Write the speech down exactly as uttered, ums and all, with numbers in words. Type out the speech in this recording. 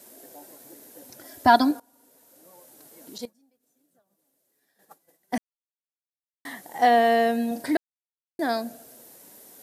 Pardon ? J'ai dit une bêtise. Euh, Claudine,